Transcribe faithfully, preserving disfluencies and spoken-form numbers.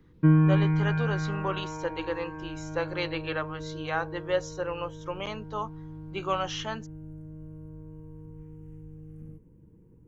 La letteratura simbolista e decadentista crede che la poesia debba essere uno strumento di conoscenza